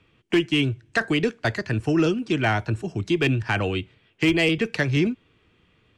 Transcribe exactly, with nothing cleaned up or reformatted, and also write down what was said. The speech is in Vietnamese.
Tuy nhiên, các quỹ đất tại các thành phố lớn như là thành phố Hồ Chí Minh, Hà Nội hiện nay rất khan hiếm.